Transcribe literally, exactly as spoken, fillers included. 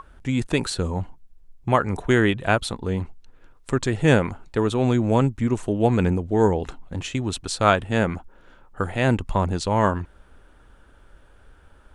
"Do you think so?" Martin queried absently, for to him there was only one beautiful woman in the world, and she was beside him, her hand upon his arm.